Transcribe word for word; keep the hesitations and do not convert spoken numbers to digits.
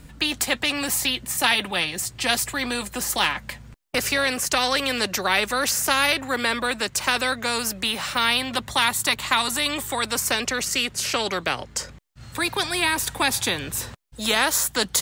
Be tipping the seat sideways. Just remove the slack. If you're installing in the driver's side, remember the tether goes behind the plastic housing for the center seat's shoulder belt. Frequently asked questions. Yes, the